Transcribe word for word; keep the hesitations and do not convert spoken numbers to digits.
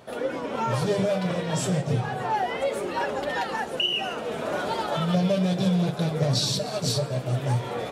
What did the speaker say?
Maman Nadine Makanda, charge la maman.